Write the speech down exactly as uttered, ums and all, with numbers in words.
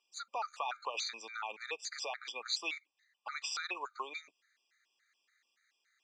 About five questions in nine minutes, because I was going to sleep. I'm excited we're bringing